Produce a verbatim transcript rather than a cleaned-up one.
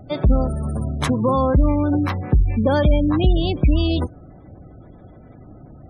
تو تو بارون داره میپیچ